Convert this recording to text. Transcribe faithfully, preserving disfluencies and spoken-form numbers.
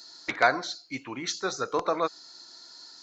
Americans i turistes de totes les edats.